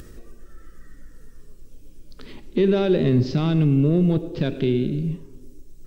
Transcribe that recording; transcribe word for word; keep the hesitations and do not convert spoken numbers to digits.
إذا الإنسان مو متقي